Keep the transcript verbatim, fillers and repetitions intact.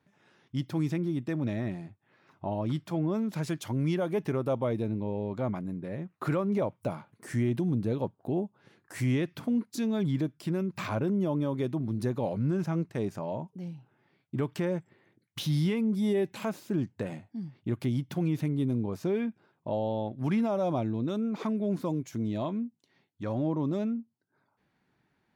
이통이 생기기 때문에 어, 이통은 사실 정밀하게 들여다봐야 되는 거가 맞는데 그런 게 없다. 귀에도 문제가 없고 귀의 통증을 일으키는 다른 영역에도 문제가 없는 상태에서 네. 이렇게 비행기에 탔을 때 음. 이렇게 이통이 생기는 것을 어, 우리나라 말로는 항공성 중이염, 영어로는